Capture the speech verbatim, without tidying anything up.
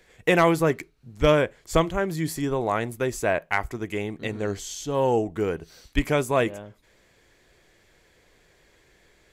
And I was like, the sometimes you see the lines they set after the game, and mm-hmm. they're so good. Because, like, yeah.